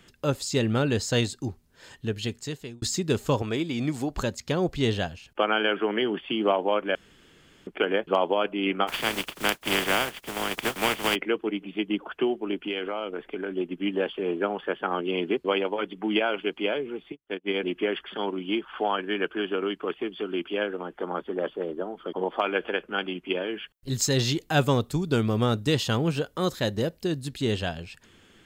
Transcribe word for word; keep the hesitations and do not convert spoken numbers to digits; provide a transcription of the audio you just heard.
officiellement le seize août. L'objectif est aussi de former les nouveaux pratiquants au piégeage. Pendant la journée aussi, il va y avoir de la collecte. Il va y avoir des marchands d'équipements de piégeage qui vont être là. Moi, je vais être là pour aiguiser des couteaux pour les piégeurs parce que là, le début de la saison, ça s'en vient vite. Il va y avoir du bouillage de pièges aussi. C'est-à-dire les pièges qui sont rouillés, il faut enlever le plus de rouille possible sur les pièges avant de commencer la saison. Fait qu'on va faire le traitement des pièges. Il s'agit avant tout d'un moment d'échange entre adeptes du piégeage.